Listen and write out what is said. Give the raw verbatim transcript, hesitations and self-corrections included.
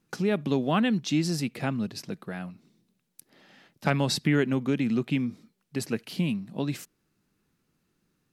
Clia blowanem Jesus I camla dis la ground. Time o spirit no good I look him dis la king, only